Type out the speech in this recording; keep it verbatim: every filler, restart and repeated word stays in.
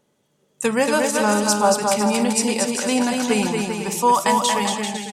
The river flows by the community of Kleena Kleen before entering